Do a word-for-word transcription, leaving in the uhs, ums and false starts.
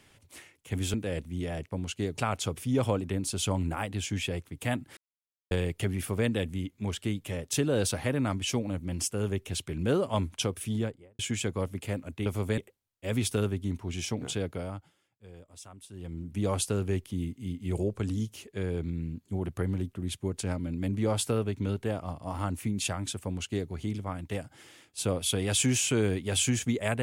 Kan vi sådan, at vi er et måske klart top fire hold i den sæson? Nej, det synes jeg ikke, vi kan. Kan vi forvente, at vi måske kan tillade os at have den ambition, at man stadigvæk kan spille med om top fire? Ja, det synes jeg godt, vi kan, og det forventer er vi stadigvæk i en position ja. til at gøre. Og samtidig, jamen, vi er også stadigvæk i, i Europa League. Øhm, nu er det Premier League, du lige spurgte til her, men, men vi er også stadigvæk med der og, og har en fin chance for måske at gå hele vejen der. Så, så jeg synes, jeg synes, vi er der.